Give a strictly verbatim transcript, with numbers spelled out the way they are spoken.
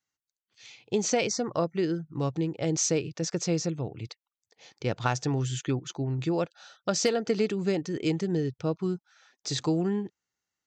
En sag som oplevet mobning er en sag, der skal tages alvorligt. Det har Præstemoseskolen gjort, og selvom det lidt uventet endte med et påbud til skolen,